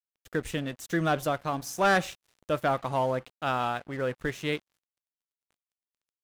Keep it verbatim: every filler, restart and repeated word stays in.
description. It's streamlabs dot com slash the falcoholic. Uh, we really appreciate